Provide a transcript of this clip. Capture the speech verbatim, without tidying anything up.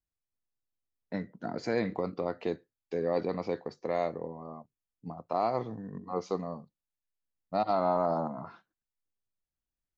En, no sé, en cuanto a que te vayan a secuestrar o a matar, no, eso no. No, no, no, no.